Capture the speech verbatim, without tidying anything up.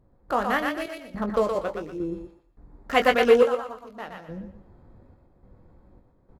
ก่อนหน้านี้ได้ทำตัวปกติดีใครจะไปรู้เราคิดแบบนั้น